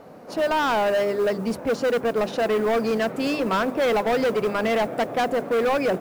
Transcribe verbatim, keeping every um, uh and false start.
Ce l'ha il dispiacere per lasciare i luoghi nativi, ma anche la voglia di rimanere attaccati a quei luoghi